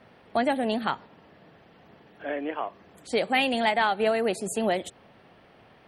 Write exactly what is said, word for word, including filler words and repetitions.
王教授您好。哎，你好。是，欢迎您来到 V O A 卫视新闻。